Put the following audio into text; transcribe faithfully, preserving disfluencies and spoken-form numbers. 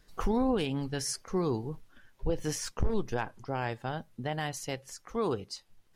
screwing the screw with the screwdriver, then I said screw it.